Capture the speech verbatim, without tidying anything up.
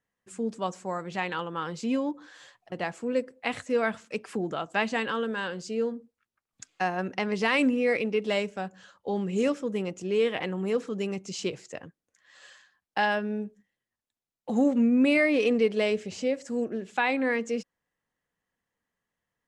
voelt wat voor, we zijn allemaal een ziel. Uh, daar voel ik echt heel erg, ik voel dat. Wij zijn allemaal een ziel. Um, en we zijn hier in dit leven om heel veel dingen te leren en om heel veel dingen te shiften. Um, hoe meer je in dit leven shift, hoe fijner het is